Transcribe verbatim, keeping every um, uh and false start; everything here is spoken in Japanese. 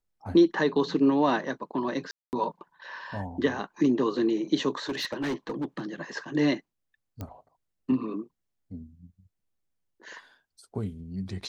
に対抗するのは、やっぱこの X を、じゃあ Windows に移植するしかないと思ったんじゃないですかね。なるほど。うん。うん、すごい歴